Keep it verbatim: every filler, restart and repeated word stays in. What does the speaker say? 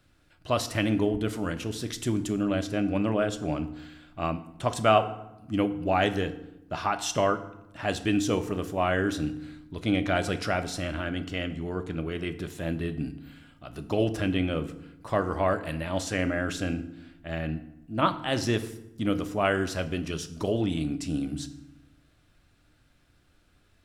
plus ten in goal differential, six two and two in their last ten, won their last one. Um, talks about, you know, why the, the hot start has been so for the Flyers, and looking at guys like Travis Sanheim and Cam York and the way they've defended, and uh, the goaltending of Carter Hart and now Sam Ersson. And not as if, you know, the Flyers have been just goalieing teams.